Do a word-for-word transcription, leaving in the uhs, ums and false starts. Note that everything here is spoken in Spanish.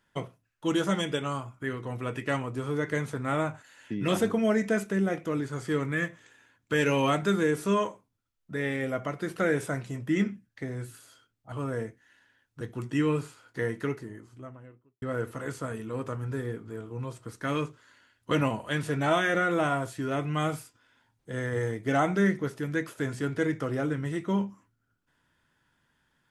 Curiosamente, no, digo, como platicamos, yo soy de acá en Ensenada. Sí, No sé ajá. cómo ahorita esté la actualización, ¿eh? Pero antes de eso, de la parte esta de San Quintín, que es algo de, de cultivos, que creo que es la mayor cultiva de fresa y luego también de, de algunos pescados. Bueno, Ensenada era la ciudad más eh, grande en cuestión de extensión territorial de México.